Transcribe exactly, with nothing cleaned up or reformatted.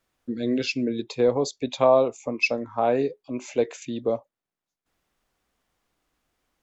Im englischen Militärhospital von Shanghai an Fleckfieber.